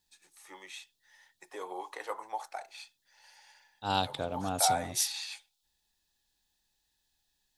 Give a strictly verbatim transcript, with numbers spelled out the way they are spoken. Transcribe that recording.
filmes de terror, que é Jogos Mortais. Ah, Jogos cara, massa, massa. Mortais